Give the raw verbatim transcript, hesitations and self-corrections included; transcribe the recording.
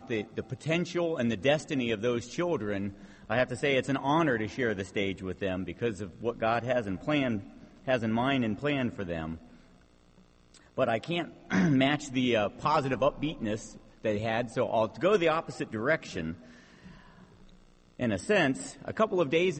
The, the potential and the destiny of those children, I have to say it's an honor to share the stage with them because of what God has in plan, has in mind and planned for them. But I can't match the uh, positive upbeatness they had, so I'll go the opposite direction. In a sense, a couple of days